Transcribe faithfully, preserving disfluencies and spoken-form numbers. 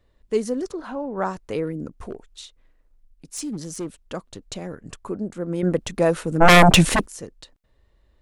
There's a little hole right there in the porch. It seems as if Doctor Tarrant couldn't remember to go for the man to fix it.